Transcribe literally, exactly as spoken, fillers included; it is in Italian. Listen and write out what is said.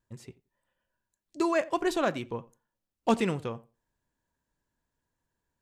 Sì. Due, ho preso la tipo. Ho tenuto.